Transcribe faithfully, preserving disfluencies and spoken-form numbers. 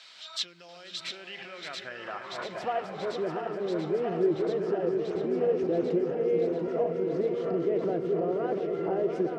Zu neun für die Bürgerfelder. Im zweiten Viertel hatten wir wesentlich besser gespielt. Der T D ist offensichtlich etwas überrascht, als es